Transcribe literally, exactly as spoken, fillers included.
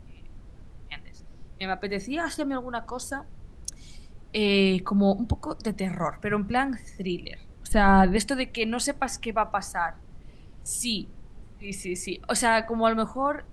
¿entiendes? Me apetecía hacerme alguna cosa eh, como un poco de terror, pero en plan thriller. O sea, de esto de que no sepas qué va a pasar. Sí, sí, sí, sí. O sea, como a lo mejor